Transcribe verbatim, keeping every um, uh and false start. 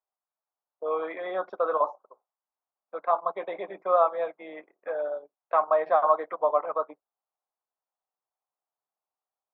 তো এই হচ্ছে তাদের অস্ত্র। তো ঠাম্মাকে ডেকে দিত, আমি আর কি আহ ঠাম্মা এসে আমাকে একটু বকাঝকা দিত।